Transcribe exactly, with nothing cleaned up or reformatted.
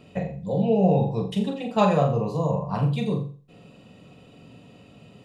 너무 그 핑크핑크하게 만들어서 앉기도